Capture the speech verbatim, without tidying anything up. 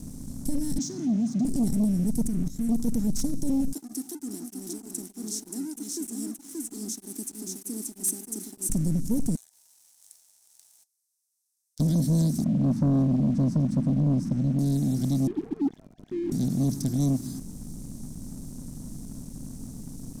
كما أشار الوفد إلى أن مملكة البحرين قطعت شوطا متقدما في مجال تنفيذ شباب تنشيطهم حفظ المشاركة في مشكلة مسار الحبس الديمقراطي. العفوات في جلسات ثقافية استغربنا العديد من المرتبين